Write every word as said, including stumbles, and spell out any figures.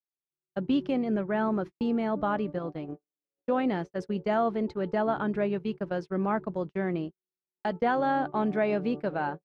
a beacon in the realm of female bodybuilding. Join us as we delve into Adela Andrejevićova's remarkable journey. Adela Andrejevićova,